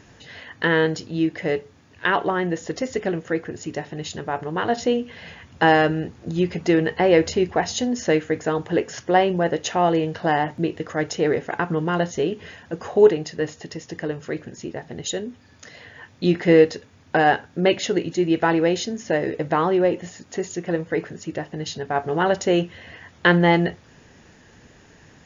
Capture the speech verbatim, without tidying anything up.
and you could outline the statistical and frequency definition of abnormality. Um, you could do an A O two question, so for example, explain whether Charlie and Claire meet the criteria for abnormality according to the statistical and frequency definition. You could uh, make sure that you do the evaluation, so evaluate the statistical and frequency definition of abnormality, and then